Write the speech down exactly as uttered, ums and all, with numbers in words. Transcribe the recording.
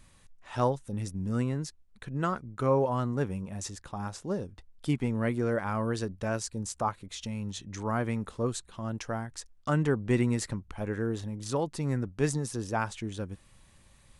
Health and his millions could not go on living as his class lived, keeping regular hours at desk and stock exchange, driving close contracts, underbidding his competitors, and exulting in the business disasters of it.